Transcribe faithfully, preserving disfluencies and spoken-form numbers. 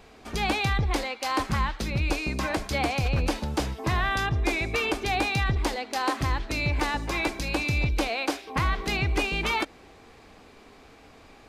Day Angelica, happy birthday. Happy B-Day, Angelica, happy, happy B-Day. Happy B-Day.